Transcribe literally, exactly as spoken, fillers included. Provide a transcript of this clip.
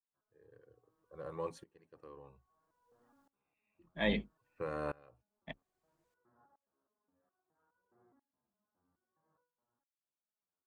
انا انا مهندس ميكانيكا طيران. ايوه. ف